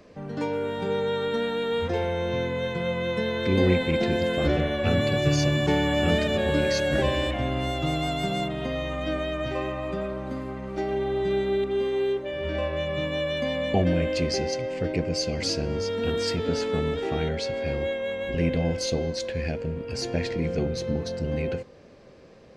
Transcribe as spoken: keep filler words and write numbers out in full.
Glory be to the Father, and to the Son, and to the Holy Spirit. O my Jesus, forgive us our sins, and save us from the fires of hell. Lead all souls to heaven, especially those most in need of